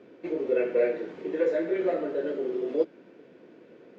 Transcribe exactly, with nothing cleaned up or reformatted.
கொடுக்குறேன் பேங்க். இதில் central government என்ன கொடுக்குது?